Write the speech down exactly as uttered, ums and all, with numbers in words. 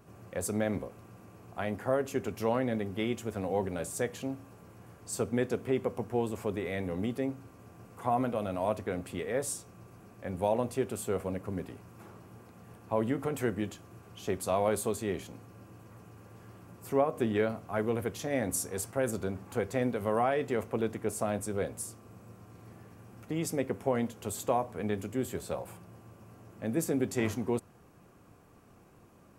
As a member, I encourage you to join and engage with an organized section, submit a paper proposal for the annual meeting, comment on an article in P S, and volunteer to serve on a committee. How you contribute shapes our association. Throughout the year, I will have a chance as president to attend a variety of political science events. Please make a point to stop and introduce yourself. And this invitation goes